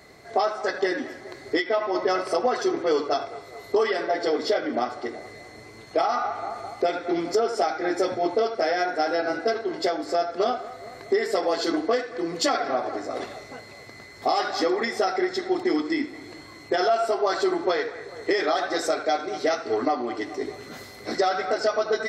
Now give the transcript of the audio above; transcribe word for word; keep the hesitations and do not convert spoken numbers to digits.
पाच टक्क्यांनी एका पोत्यावर सव्वाशे रुपये होता, तो यंदाच्या वर्षी आम्ही माफ केला. का तर तुमचं साखरेचं पोतं तयार झाल्यानंतर तुमच्या उसातनं ते सव्वाशे रुपये तुमच्या घरामध्ये जावे. आज जेवढी साखरेची पोती होती त्याला सव्वाशे रुपये हे राज्य सरकारने या धोरणामुळे घेतलेले. त्याच्या आधी तशा पद्धती